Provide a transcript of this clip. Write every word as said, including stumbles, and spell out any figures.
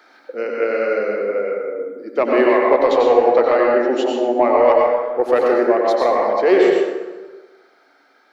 É, e também a cotação da volta caindo em função de uma maior oferta de vagas para a Light. É isso?